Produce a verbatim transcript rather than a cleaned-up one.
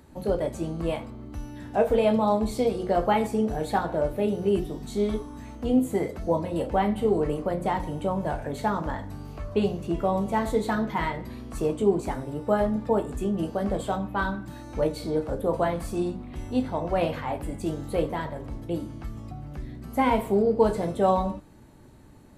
工作的经验。儿福联盟是一个关心儿少的非营利组织，因此我们也关注离婚家庭中的儿少们，并提供家事商谈，协助想离婚或已经离婚的双方维持合作关系，一同为孩子尽最大的努力。在服务过程中，